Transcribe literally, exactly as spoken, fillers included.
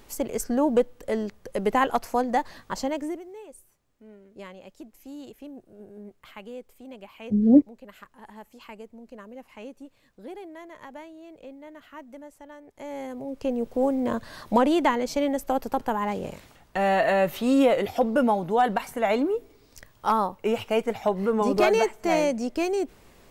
نفس الاسلوب بتاع الاطفال ده عشان اجذب الناس. يعني اكيد في في حاجات، في نجاحات ممكن احققها، في حاجات ممكن اعملها في حياتي، غير ان انا ابين ان انا حد مثلا ممكن يكون مريض علشان الناس تقعد تطبطب عليا. يعني آه في الحب موضوع البحث العلمي. اه ايه حكايه الحب موضوع دي كانت البحث العلمي؟ دي كانت